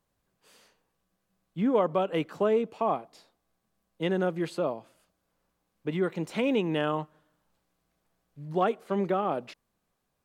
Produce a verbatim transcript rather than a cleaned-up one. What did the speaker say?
You are but a clay pot in and of yourself, but you are containing now light from God.